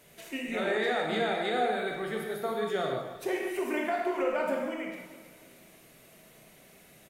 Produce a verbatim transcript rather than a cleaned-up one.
Ia, ia, ia, ia, le reproșez că stau degeaba. Ce-i suflecatură dată în mâini?